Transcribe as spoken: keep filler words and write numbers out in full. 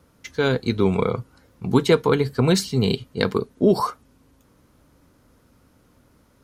И думаю: будь я полегкомысленней, я бы, ух!